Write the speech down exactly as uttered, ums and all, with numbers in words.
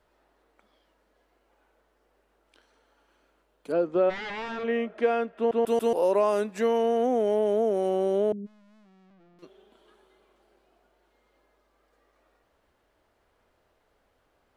كذلك تخرجون